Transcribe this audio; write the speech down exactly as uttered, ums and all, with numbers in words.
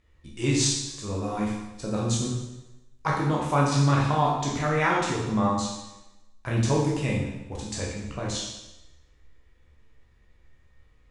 "He is still alive," said the huntsman. "I could not find it in my heart to carry out your commands." And he told the king what had taken place.